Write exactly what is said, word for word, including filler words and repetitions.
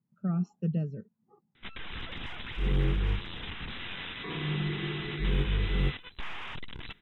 cross the desert.